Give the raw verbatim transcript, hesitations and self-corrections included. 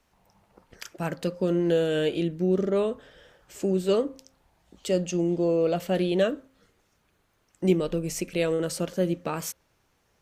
Parto con eh, il burro fuso, ci aggiungo la farina, di modo che si crea una sorta di pasta.